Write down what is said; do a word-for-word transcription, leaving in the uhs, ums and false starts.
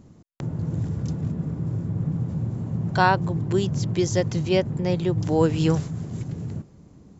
как быть с безответной любовью